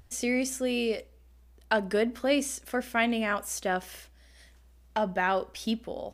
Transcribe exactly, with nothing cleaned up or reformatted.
seriously a good place for finding out stuff about people.